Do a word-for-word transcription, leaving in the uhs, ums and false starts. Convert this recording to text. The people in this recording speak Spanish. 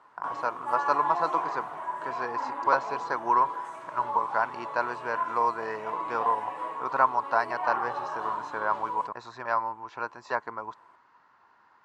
hasta, hasta lo más alto que se, que se si pueda ser seguro en un volcán, y tal vez verlo de, de, oro, de otra montaña, tal vez este donde se vea muy bonito. Eso sí me llama mucho la atención, ya que me gusta.